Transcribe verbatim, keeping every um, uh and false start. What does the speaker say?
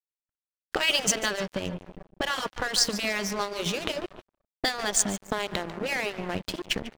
Fighting's another thing, but I'll persevere as long as you do, unless I find I'm wearying my teacher.